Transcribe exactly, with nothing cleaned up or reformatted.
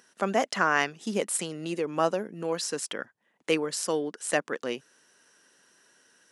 From that time, he had seen neither mother nor sister. They were sold separately.